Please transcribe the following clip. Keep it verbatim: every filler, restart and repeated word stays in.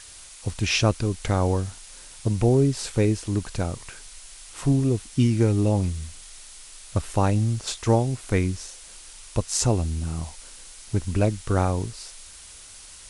of the shuttle tower, a boy's face looked out, full of eager longing. A fine, strong face, but sullen now, with black brows